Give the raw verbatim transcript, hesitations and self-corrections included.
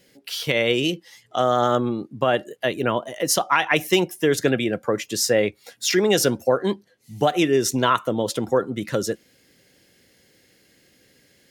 okay. Um, but, uh, you know, so I, I think there's going to be an approach to say streaming is important, but it is not the most important because it